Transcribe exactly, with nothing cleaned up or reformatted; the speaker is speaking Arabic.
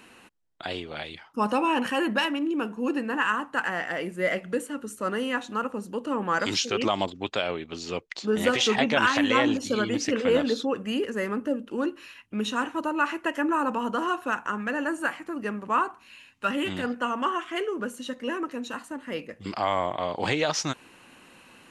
ايوه ايوه. فطبعا خدت بقى مني مجهود ان انا قعدت أ- أ- ازاي اكبسها في الصينيه عشان اعرف اظبطها وما مش اعرفش تطلع ايه. مظبوطه قوي بالظبط، يعني بالظبط. مفيش وجيت حاجه بقى عايزه مخليه اعمل الدقيق الشبابيك يمسك اللي في هي اللي نفسه. فوق دي زي ما انت بتقول، مش عارفه اطلع حته كامله على بعضها، فعماله الزق حتت جنب بعض. فهي كان طعمها حلو بس شكلها ما كانش احسن حاجه. اه اه، وهي اصلا